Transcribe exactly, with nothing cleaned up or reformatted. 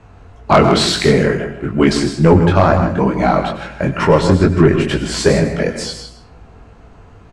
I was scared, but wasted no time going out and crossing the bridge to the sand pits.